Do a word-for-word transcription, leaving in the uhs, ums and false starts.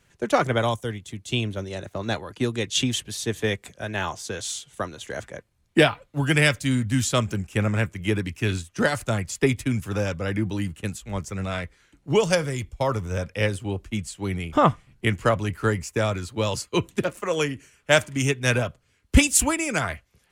They're talking about all thirty-two teams on the N F L Network. You'll get Chiefs-specific analysis from this draft guide. Yeah, we're going to have to do something, Ken. I'm going to have to get it because draft night, stay tuned for that. But I do believe Ken Swanson and I will have a part of that, as will Pete Sweeney huh. and probably Craig Stout as well. So definitely have to be hitting that up. Pete Sweeney and I